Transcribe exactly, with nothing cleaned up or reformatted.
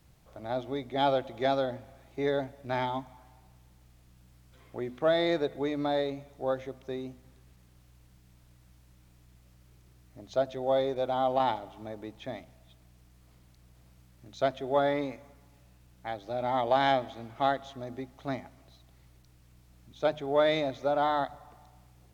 And as we gather together here now, we pray that we may worship Thee in such a way that our lives may be changed, in such a way as that our lives and hearts may be cleansed, in such a way as that our